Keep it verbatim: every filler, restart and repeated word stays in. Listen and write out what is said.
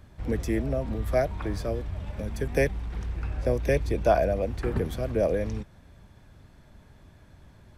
mười chín nó bùng phát từ sau trước Tết. Sau Tết hiện tại là vẫn chưa kiểm soát được nên